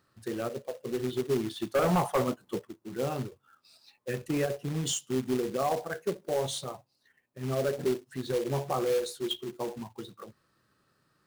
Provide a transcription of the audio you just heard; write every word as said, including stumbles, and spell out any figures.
no telhado para poder resolver isso. Então, é uma forma que eu estou procurando, é ter aqui um estúdio legal para que eu possa, na hora que eu fizer alguma palestra ou explicar alguma coisa para